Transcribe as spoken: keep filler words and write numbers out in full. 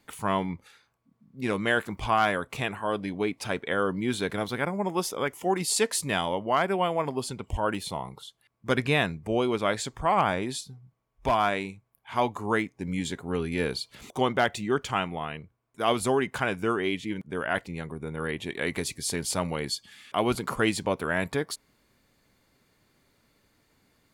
from, you know, American Pie or Can't Hardly Wait type era music. And I was like, I don't want to listen, like forty-six now. Why do I want to listen to party songs? But again, boy, was I surprised by how great the music really is. Going back to your timeline, I was already kind of their age, even they were acting younger than their age, I guess you could say in some ways. I wasn't crazy about their antics.